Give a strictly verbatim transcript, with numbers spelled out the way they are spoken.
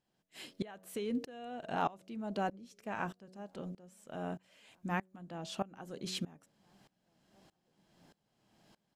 Jahrzehnte, äh, auf die man da nicht geachtet hat und das äh, merkt man da schon. Also ich merke es.